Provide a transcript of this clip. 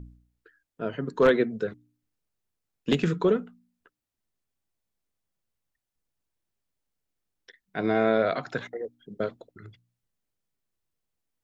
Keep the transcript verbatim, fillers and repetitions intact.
انا بحب الكوره جدا. ليكي في الكوره؟ انا اكتر حاجه بحبها الكوره.